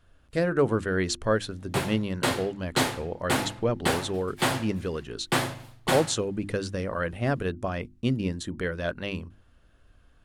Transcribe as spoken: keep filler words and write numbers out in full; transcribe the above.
Scattered over various parts of the Dominion of Old Mexico are these pueblos, or Indian villages, called so because they are inhabited by Indians who bear that name.